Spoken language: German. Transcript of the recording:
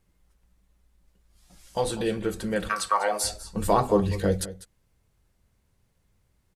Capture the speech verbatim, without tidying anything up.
Außerdem dürfte mehr Transparenz und Verantwortlichkeit